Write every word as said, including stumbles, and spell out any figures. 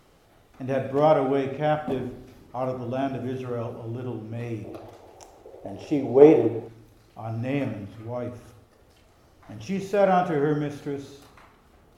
and had brought away captive out of the land of Israel a little maid. And she waited on Naaman's wife. And she said unto her mistress,